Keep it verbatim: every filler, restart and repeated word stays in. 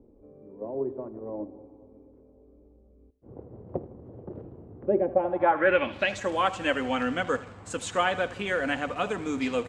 You were always on your own. I think I finally got rid of them. Thanks for watching, everyone. Remember, subscribe up here, and I have other movie locations.